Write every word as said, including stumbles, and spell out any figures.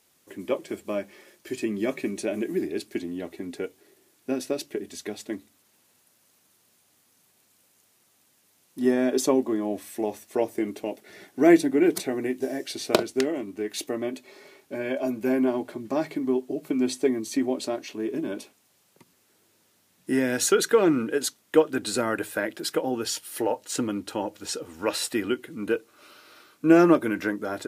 conductive by putting yuck into it, and it really is putting yuck into it. That's, that's pretty disgusting. Yeah, it's all going all froth, frothy on top. Right, I'm going to terminate the exercise there and the experiment, uh, and then I'll come back and we'll open this thing and see what's actually in it. Yeah, so it's gone, it's got the desired effect. It's got all this flotsam on top, this sort of rusty look, and it, no, I'm not going to drink that.